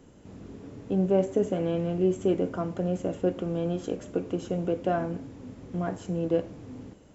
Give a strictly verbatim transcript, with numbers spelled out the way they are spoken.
investors and analysts said the company's effort to manage expectation better are much needed